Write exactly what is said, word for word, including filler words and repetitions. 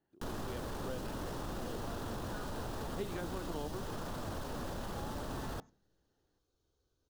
We have a thread. Hey, you guys want to come over?